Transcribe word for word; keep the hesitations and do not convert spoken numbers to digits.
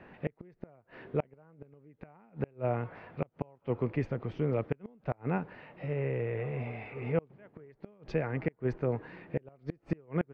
È questa la grande novità del rapporto con chi sta costruendo la Pedemontana, e, e oltre a questo c'è anche questa elargizione,